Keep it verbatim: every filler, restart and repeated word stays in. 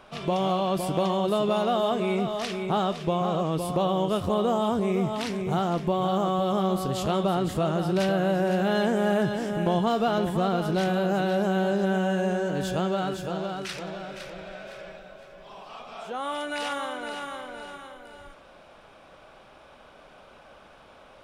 عباس بالا بلایی، عباس باغ خدایی، عباس عشق ابوالفضل ماه ابوالفضل عشق ابوالفضل جانم